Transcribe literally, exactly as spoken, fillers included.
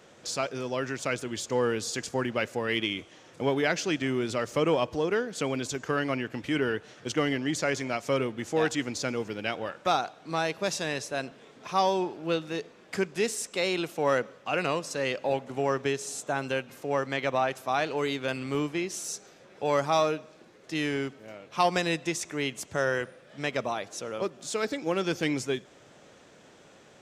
Si the larger size that we store is six forty by four eighty. And what we actually do is our photo uploader, so when it's occurring on your computer, is going and resizing that photo before yeah. it's even sent over the network. But my question is then, how will the, could this scale for, I don't know, say O G Vorbis standard four megabyte file, or even movies? Or how do you, yeah. how many disk reads per megabyte, sort of? Well, so I think one of the things that